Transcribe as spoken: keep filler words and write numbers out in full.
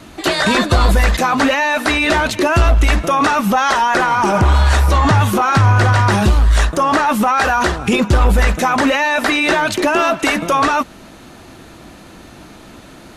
Então vem cá, mulher, vira de canto e toma vara. Toma vara, toma vara. Então vem cá, mulher, vira de canto e toma